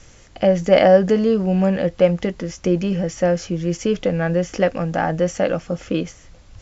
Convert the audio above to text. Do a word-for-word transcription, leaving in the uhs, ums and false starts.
as the elderly woman attempted to steady herself she received another slap on the other side of her face